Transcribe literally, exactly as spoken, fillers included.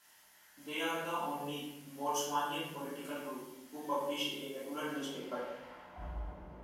They are the only Botswanian political group to publish a regular newspaper.